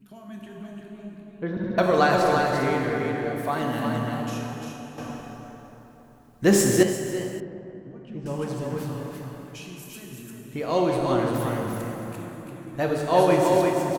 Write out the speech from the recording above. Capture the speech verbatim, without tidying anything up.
There's an everlasting creator of finite. This is it. He's always been fun. He always wanted fun. That was always always.